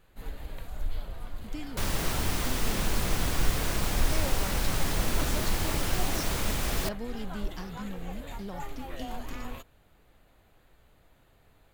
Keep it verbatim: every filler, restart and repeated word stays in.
Lavori di Albinoni, Lotti e altri.